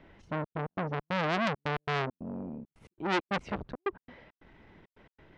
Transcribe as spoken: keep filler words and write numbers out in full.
Et, et surtout,